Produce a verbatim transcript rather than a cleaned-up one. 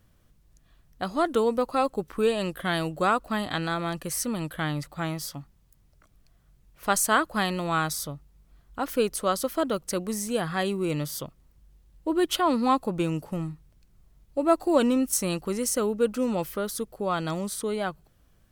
Ɛhɔ de wobɛkɔ akɔpue nkran gua kwan anaa mankesim nkran kwan so. Fa saa kwan no wa so. Afei toa so fa Doctor Buzia Highway no so. Wobɛtwa wo ho akɔ benkum. Wobɛkɔ onim tee kosi sɛ wobɛduru Mmofra Sukuo a na wusuo yɛ